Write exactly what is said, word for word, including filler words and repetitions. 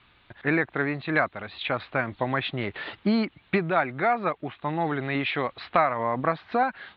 электровентилятора, сейчас ставим помощнее. И педаль газа установлена еще старого образца,